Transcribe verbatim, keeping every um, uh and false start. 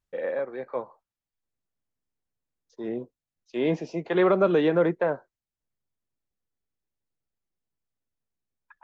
Eh, viejo. Sí. Sí, sí, sí. ¿Qué libro andas leyendo ahorita?